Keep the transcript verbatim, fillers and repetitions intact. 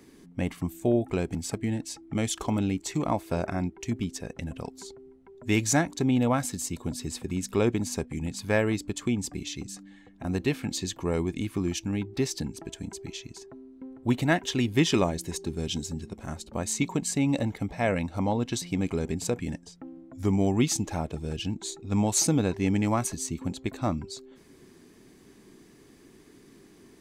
made from four globin subunits, most commonly two alpha and two beta in adults. The exact amino acid sequences for these globin subunits varies between species, and the differences grow with evolutionary distance between species. We can actually visualize this divergence into the past by sequencing and comparing homologous hemoglobin subunits. The more recent our divergence, the more similar the amino acid sequence becomes.